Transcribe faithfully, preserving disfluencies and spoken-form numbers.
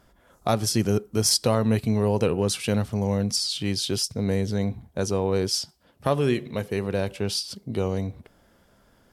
obviously the, the star-making role that it was for Jennifer Lawrence. She's just amazing, as always. Probably my favorite actress going.